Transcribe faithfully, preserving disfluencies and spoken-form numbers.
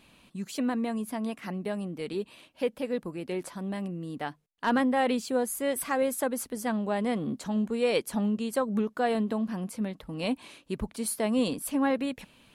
육십만 명 이상의 간병인들이 혜택을 보게 될 전망입니다. 아만다 리시워스 사회서비스부 장관은 정부의 정기적 물가 연동 방침을 통해 이 복지수당이 생활비